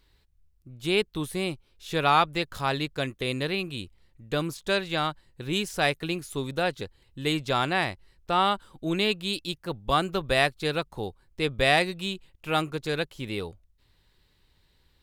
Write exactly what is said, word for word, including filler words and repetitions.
जे तुसें शराब दे खाल्ली कंटेनरें गी डंपस्टर जां रीसाइक्लिंग सुविधा च लेई जाना ऐ, तां उ'नें गी इक बंद बैग च रक्खो ते बैग गी ट्रंक च रक्खी देओ।